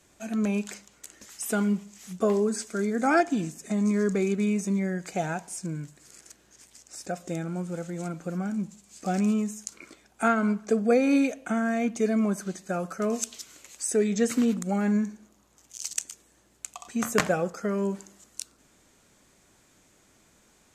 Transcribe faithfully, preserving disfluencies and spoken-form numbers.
how to make some bows for your doggies and your babies and your cats and stuffed animals, whatever you want to put them on, bunnies. Um, the way I did them was with Velcro. So you just need one piece of Velcro.